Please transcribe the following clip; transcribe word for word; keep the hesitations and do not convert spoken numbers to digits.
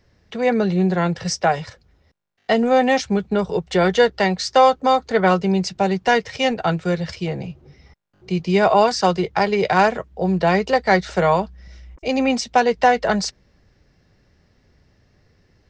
twee miljoen rand gestyg. Inwoners moet nog op Jojo Tank staat maak terwyl die munisipaliteit geen antwoorde gee nie. Die D A sal die L E R om duidelikheid vra en die munisipaliteit aanspreek.